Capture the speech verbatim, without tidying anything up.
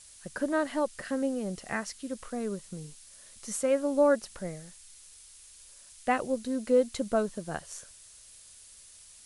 I could not help coming in to ask you to pray with me, to say the Lord's Prayer. That will do good to both of us.